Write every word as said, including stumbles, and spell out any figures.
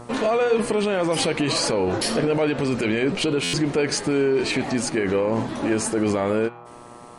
Ale wrażenia zawsze jakieś są. Jak najbardziej pozytywnie. Przede wszystkim tekst Świetlickiego jest z tego znany.